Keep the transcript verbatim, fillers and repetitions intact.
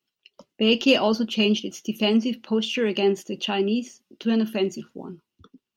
Baekje also changed its defensive posture against the Chinese to an offensive one.